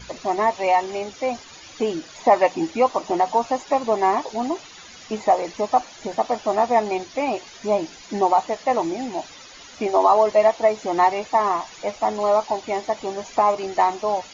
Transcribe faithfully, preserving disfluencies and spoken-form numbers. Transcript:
La persona realmente sí se arrepintió, porque una cosa es perdonar uno y saber si esa, si esa persona realmente hey, no va a hacerte lo mismo, si no va a volver a traicionar esa, esa nueva confianza que uno está brindando